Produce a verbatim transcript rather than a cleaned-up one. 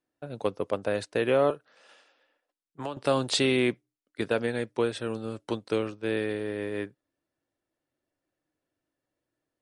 en cuanto a pantalla exterior. Monta un chip que también ahí puede ser unos puntos de